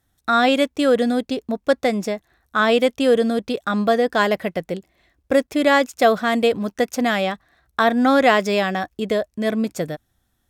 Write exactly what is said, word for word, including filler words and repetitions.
ആയിരത്തിയൊരുന്നൂറ്റിമുപ്പത്തഞ്ച് ആയിരത്തിയൊരുന്നൂറ്റിഅമ്പത് കാലഘട്ടത്തിൽ പൃഥ്വിരാജ് ചൗഹാന്റെ മുത്തച്ഛനായ അർണോരാജയാണ് ഇത് നിർമ്മിച്ചത്.